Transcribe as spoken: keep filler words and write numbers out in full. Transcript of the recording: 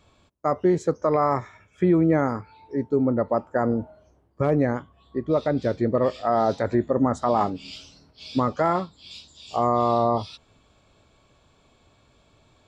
Tapi setelah view-nya itu mendapatkan banyak, itu akan jadi per, uh, jadi permasalahan. Maka uh,